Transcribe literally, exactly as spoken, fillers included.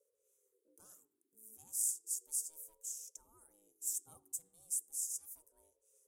But this specific story spoke to me specifically